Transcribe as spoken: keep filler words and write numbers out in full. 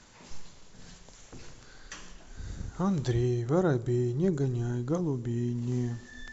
андрей воробей не гоняй голубей не